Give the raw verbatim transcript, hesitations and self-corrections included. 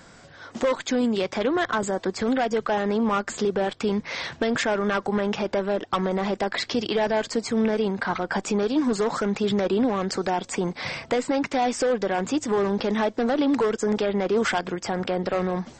Ողջույն, եթերում է Ազատություն ռադիոկայանի Max Liberty-ն։ Մենք շարունակում ենք հետևել ամենահետաքրքիր իրադարձություններին, քաղաքացիներին հուզող խնդիրներին ու անցուդարձին։ Տեսնենք, թե այսօր դրանցից որոնք են հայտնվել իմ գործընկերների ուշադրության կենտրոնում։